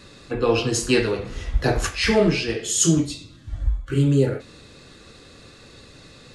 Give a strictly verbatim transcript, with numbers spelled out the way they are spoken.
Мы должны исследовать, так в чем же суть примера?